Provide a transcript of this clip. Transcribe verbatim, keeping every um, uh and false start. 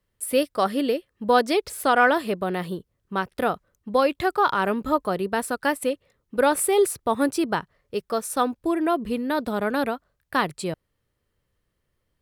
ସେ କହିଲେ, ବଜେଟ୍ ସରଳ ହେବ ନାହିଁ, ମାତ୍ର ବୈଠକ ଆରମ୍ଭ କରିବା ସକାଶେ ବ୍ରସେଲ୍ସ ପହଞ୍ଚିବା ଏକ ସମ୍ପୂର୍ଣ୍ଣ ଭିନ୍ନ ଧରଣର କାର୍ଯ୍ୟ ।